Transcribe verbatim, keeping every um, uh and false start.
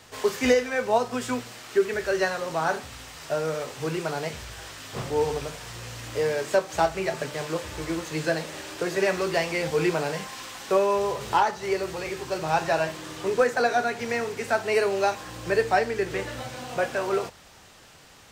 उसके लिए भी मैं बहुत खुश हूँ, क्योंकि मैं कल जाने वाला हूँ बाहर होली मनाने। वो मतलब ए, सब साथ में जा सकते हैं हम लोग, क्योंकि कुछ रीज़न है, तो इसलिए हम लोग जाएंगे होली मनाने। तो आज ये लोग बोले कि तू कल बाहर जा रहा है। उनको ऐसा लगा था कि मैं उनके साथ नहीं रहूँगा मेरे फाइव मिलियन पे, बट वो लोग